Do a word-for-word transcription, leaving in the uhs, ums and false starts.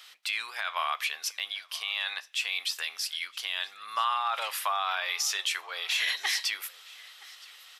do have options, and you can change things. You can modify situations to